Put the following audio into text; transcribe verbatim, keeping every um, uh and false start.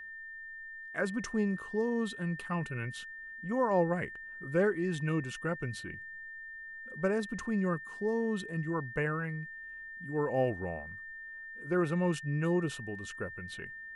As between clothes and countenance, you're all right. There is no discrepancy. But as between your clothes and your bearing, you're all wrong. There is a most noticeable discrepancy.